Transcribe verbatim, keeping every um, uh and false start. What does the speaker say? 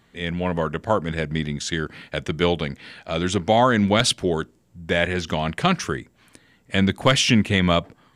in one of our department head meetings here at the building. Uh, there's a bar in Westport that has gone country. And the question came up,